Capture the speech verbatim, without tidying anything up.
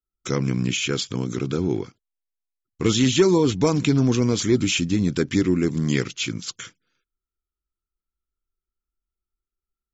камнем несчастного городового. Разъезжала с Банкиным уже на следующий день этапировали в Нерчинск.